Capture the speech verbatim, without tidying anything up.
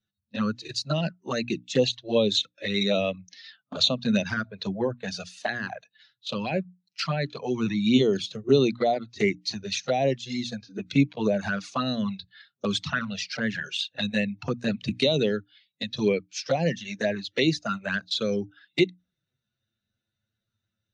You know, it's it's not like it just was a um, uh, something that happened to work as a fad. So I've tried to over the years to really gravitate to the strategies and to the people that have found those timeless treasures, and then put them together into a strategy that is based on that. So it